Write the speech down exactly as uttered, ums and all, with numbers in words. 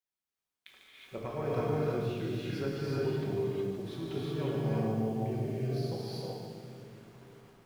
La parole est à Monsieur Isaac Zalito pour soutenir l'amendement numéro mille cent.